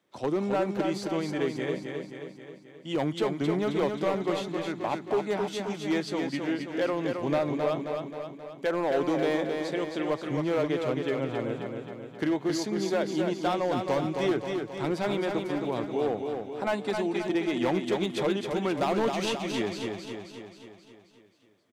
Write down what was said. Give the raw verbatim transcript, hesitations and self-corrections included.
거듭난 그리스도인들에게 이 영적 능력이 어떠한 것인지를 맛보게 하시기 위해서 우리를 때로는 고난과 때로는 어둠의 세력들과 격렬하게 전쟁을 하는, 그리고 그 승리가 이미 따놓은 던딜 당상임에도 불구하고 하나님께서 우리들에게 영적인 전리품을 나눠주시기 위해서